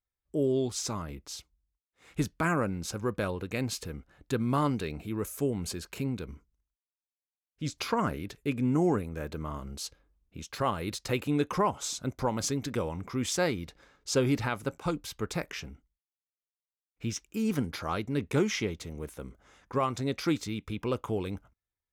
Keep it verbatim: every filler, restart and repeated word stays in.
all sides. His barons have rebelled against him, demanding he reforms his kingdom. He's tried ignoring their demands. He's tried taking the cross and promising to go on crusade, so he'd have the Pope's protection. He's even tried negotiating with them, granting a treaty people are calling